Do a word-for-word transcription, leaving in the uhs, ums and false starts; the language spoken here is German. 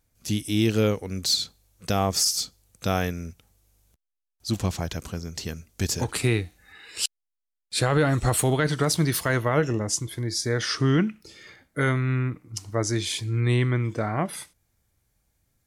die Ehre und darfst deinen Superfighter präsentieren. Bitte. Okay. Ich habe ja ein paar vorbereitet. Du hast mir die freie Wahl gelassen. Finde ich sehr schön. Ähm, was ich nehmen darf.